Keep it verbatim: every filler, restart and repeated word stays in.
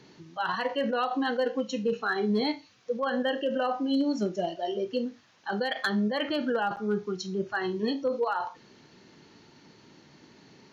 बाहर के ब्लॉक में अगर कुछ डिफाइन है तो वो अंदर के ब्लॉक में यूज हो जाएगा, लेकिन अगर अंदर के ब्लॉक में कुछ डिफाइन है तो वो आप